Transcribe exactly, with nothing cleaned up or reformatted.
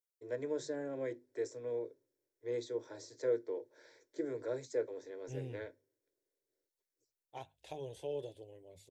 何も知らないまま行って、その名称を発しちゃうと、気分害しちゃうかもしれませんね。うん。あ、多分そうだと思います。